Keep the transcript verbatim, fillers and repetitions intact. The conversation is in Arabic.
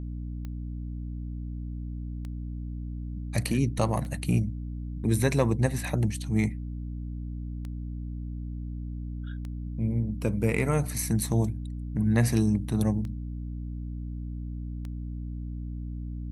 اكيد طبعا اكيد، وبالذات لو بتنافس حد مش طبيعي. مم، طب ايه رأيك في السنسول والناس اللي بتضربه؟